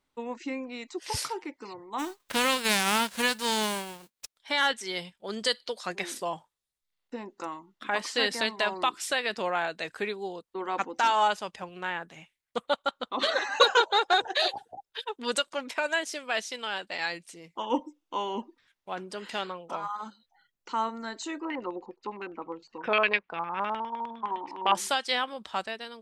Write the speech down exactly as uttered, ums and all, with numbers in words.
너무 비행기 촉박하게 끊었나? 그러게. 아, 그래도 해야지. 언제 또 가겠어. 그러니까. 갈 수 있을 때 빡세게 돌아야 돼. 그리고 놀아보자. 갔다 와서 병나야 돼. 어. 무조건 편한 신발 신어야 돼. 알지? 어, 어. 완전 편한 거. 아, 다음날 출근이 너무 걱정된다 벌써. 그러니까. 어, 어. 마사지 한번 받아야 되는